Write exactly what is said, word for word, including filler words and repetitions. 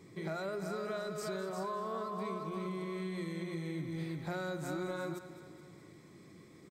حضرت هادی حضرت